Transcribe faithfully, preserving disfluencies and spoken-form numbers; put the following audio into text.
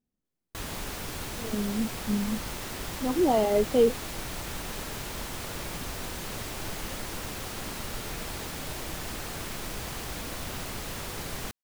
Ừm, ừm. Đúng là khi